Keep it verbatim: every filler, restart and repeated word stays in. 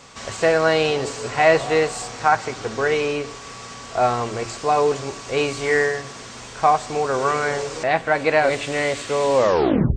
Acetylene is hazardous, toxic to breathe, um, explodes easier, costs more to run. After I get out of engineering school,